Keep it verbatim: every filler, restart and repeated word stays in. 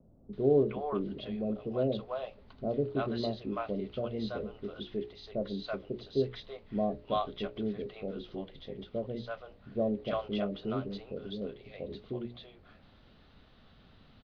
The door of the door sea, and went away. Went away. Now this now is in Matthew twenty-seven, verse fifty-six, seven to sixty, Mark chapter fifteen, verse forty-two to forty-seven, John chapter nineteen, verse thirty-eight to forty-two,